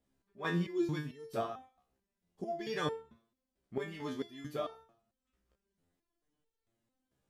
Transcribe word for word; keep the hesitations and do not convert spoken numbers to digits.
when he was with Utah? Who beat him when he was with Utah?